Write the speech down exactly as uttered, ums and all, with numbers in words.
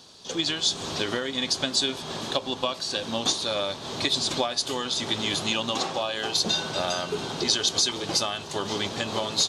Tweezers. They're very inexpensive, a couple of bucks at most uh, kitchen supply stores. You can use needle nose pliers. Um, these are specifically designed for moving pin bones.